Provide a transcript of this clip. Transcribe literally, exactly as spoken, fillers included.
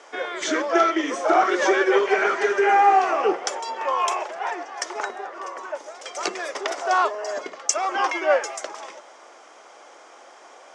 Przed nami starcie drugie katedral! Tam, tam, tam,